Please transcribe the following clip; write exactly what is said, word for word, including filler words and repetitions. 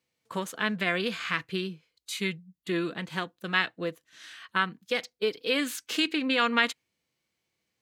Of course, I'm very happy to do and help them out with. Um, yet it is keeping me on my